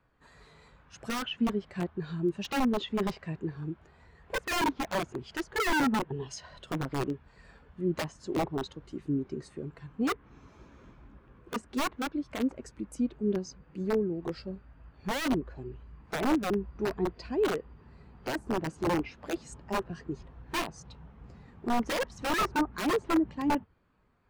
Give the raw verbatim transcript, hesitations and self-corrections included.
Sprachschwierigkeiten haben, Verständnisschwierigkeiten haben. Das meine ich hier alles nicht. Das können wir mal anders drüber reden, wie das zu unkonstruktiven Meetings führen kann. Nee? Es geht wirklich ganz explizit um das biologische Hören können. Denn wenn du einen Teil dessen, was jemand spricht, einfach nicht hörst, und selbst wenn es nur einzelne kleine